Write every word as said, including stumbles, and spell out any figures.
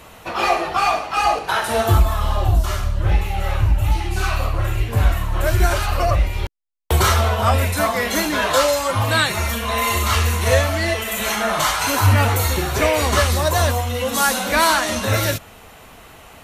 I was drinking Henny all night. You hear me? Pushing up the John. Oh my God.